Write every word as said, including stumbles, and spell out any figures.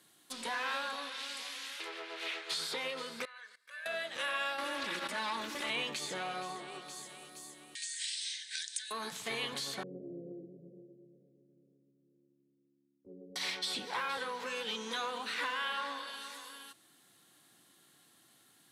down. Say we're gonna burn out. I don't think so. I don't think so. See, I don't really know how.